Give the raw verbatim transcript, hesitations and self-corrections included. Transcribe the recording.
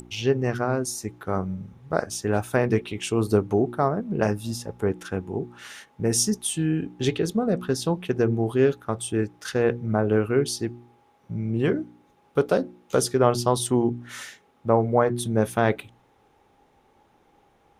général, c'est comme, ben, c'est la fin de quelque chose de beau quand même. La vie, ça peut être très beau. Mais si tu, j'ai quasiment l'impression que de mourir quand tu es très malheureux, c'est mieux, peut-être, parce que dans le sens où, ben, au moins tu mets fin à quelque